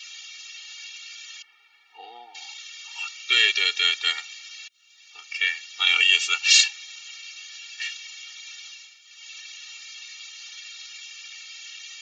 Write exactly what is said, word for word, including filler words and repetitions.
哦，对对对对 ，OK， 蛮有意思。